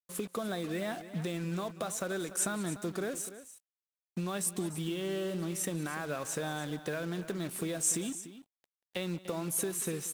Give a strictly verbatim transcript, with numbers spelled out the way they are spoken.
fui con la idea de no pasar el examen, ¿tú crees? No estudié, no hice nada, o sea, literalmente me fui así. Entonces,